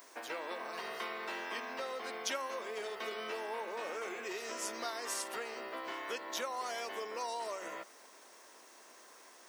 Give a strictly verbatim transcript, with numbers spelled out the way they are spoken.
Joy, you know the joy of the Lord is my strength, the joy of the Lord